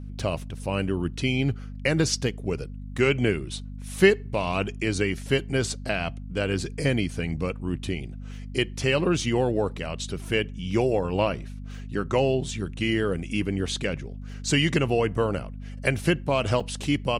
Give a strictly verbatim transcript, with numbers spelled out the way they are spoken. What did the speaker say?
tough to find a routine and to stick with it. Good news. Fitbod is a fitness app that is anything but routine. It tailors your workouts to fit your life, your goals, your gear, and even your schedule, so you can avoid burnout. And Fitbod helps keep up